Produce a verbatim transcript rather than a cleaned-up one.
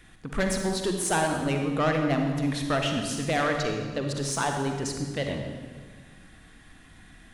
The principal stood silently, regarding them with an expression of severity that was decidedly discomfiting.